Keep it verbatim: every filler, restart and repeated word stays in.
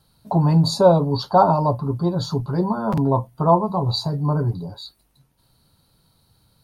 Comença a buscar a la propera suprema amb la prova de les set meravelles.